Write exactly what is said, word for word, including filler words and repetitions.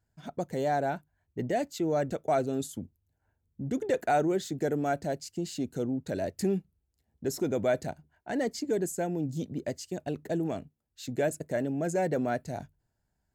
haɓaka yara da dacewa da ƙwazonsu. Duk da ƙaruwar shigar mata cikin shekaru talatin da suka gabata, ana ci gaba da samun giɓi a cikin alƙaluman shiga tsakanin maza da mata.